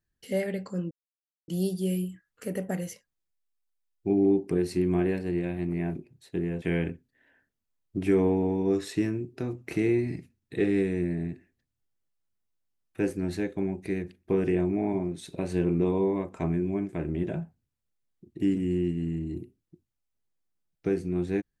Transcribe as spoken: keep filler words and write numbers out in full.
chévere con D J. ¿Qué te parece? Uh, pues sí, María, sería genial, sería chévere. Yo siento que, eh, pues no sé, como que podríamos hacerlo acá mismo en Palmira y pues no sé.